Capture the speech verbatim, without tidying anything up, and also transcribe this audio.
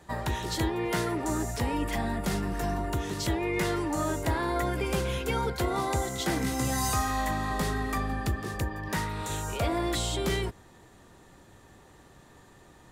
承认我对他的好，承认我到底有多重要。也许。